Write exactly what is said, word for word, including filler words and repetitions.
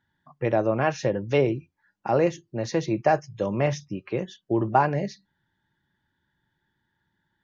per a donar servei a les necessitats domèstiques urbanes